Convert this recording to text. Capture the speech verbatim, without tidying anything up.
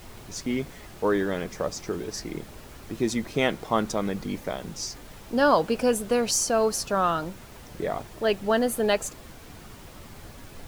Trubisky or you're going to trust Trubisky. Because you can't punt on the defense. No, because they're so strong. Yeah. Like, when is the next